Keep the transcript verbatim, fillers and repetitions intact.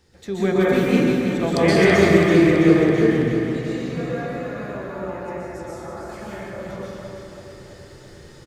Two women.